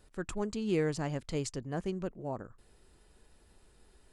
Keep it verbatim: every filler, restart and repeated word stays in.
For twenty years I have tasted nothing but water.